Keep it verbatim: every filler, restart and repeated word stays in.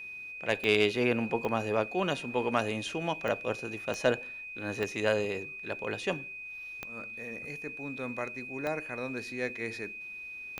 para que lleguen un poco más de vacunas, un poco más de insumos para poder satisfacer las necesidades de la población. Bueno, en este punto en particular, Jardón decía que se